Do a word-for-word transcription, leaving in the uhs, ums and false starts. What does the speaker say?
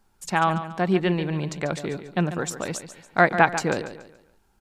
town that he didn't even mean to go to in the first place. All right, back to it.